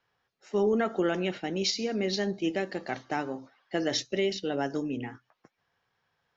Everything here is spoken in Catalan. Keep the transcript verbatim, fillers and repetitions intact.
Fou una colònia fenícia més antiga que Cartago, que després la va dominar.